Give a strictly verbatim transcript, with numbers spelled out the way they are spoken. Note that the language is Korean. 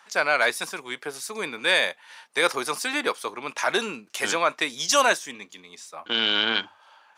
했잖아. 라이센스를 구입해서 쓰고 있는데 내가 더 이상 쓸 일이 없어. 그러면 다른 계정한테 음. 이전할 수 있는 기능이 있어. 음.